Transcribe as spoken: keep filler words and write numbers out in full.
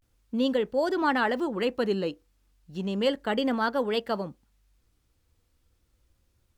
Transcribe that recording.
நீங்கள் போதுமான அளவு உழைப்பதில்லை. இனிமேல் கடினமாக உழைக்கவும்.